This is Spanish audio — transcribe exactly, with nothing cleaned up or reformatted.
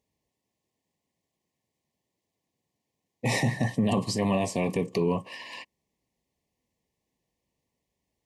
No, pues qué mala suerte tuvo.